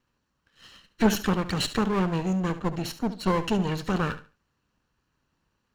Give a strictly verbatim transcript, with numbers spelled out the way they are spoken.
Euskara kaskarroan egindako diskurtsoekin ez gara.